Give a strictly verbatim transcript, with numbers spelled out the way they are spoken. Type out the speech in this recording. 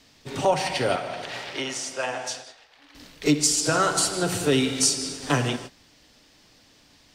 Posture is that it starts from the feet and it